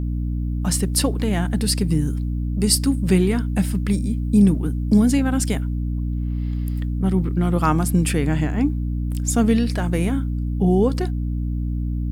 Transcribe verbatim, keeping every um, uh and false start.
Og step to, det er, at du skal vide, hvis du vælger at forblive i nuet, uanset hvad der sker, når du, når du rammer sådan en trigger her, ikke? Så vil der være otte